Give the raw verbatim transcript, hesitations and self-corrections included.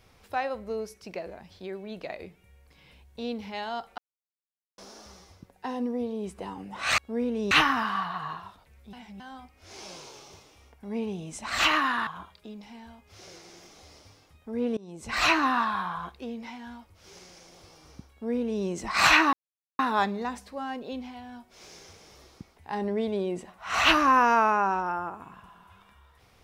Five of those together. Here we go. Inhale. And release down. Release. Inhale. Release. Inhale. Release. Inhale. Release. And last one. Inhale. And release.